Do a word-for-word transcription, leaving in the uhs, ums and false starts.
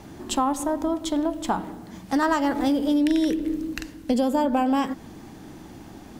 چهار صد و چهل و چهار. این اگر اینمی اجازه رو بر من